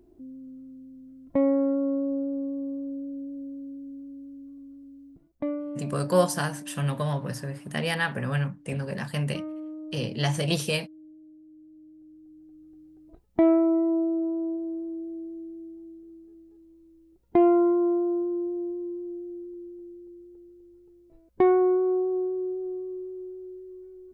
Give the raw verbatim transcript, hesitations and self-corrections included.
Tipo de cosas, yo no como porque soy vegetariana, pero bueno, entiendo que la gente eh, las elige.